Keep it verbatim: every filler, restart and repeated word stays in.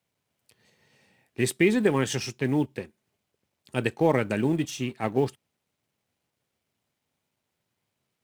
Le spese devono essere sostenute a decorrere dall'undici agosto